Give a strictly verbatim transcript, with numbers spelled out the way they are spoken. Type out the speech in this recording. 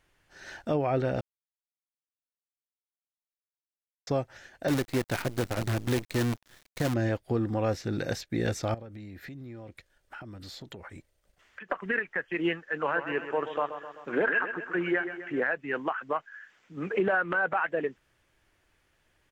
أو على التي يتحدث عنها بلينكن كما يقول مراسل اس بي اس عربي في نيويورك محمد السطوحي. في تقدير الكثيرين أنه هذه الفرصة غير حقيقية في هذه اللحظة إلى ما بعد الانتخابات.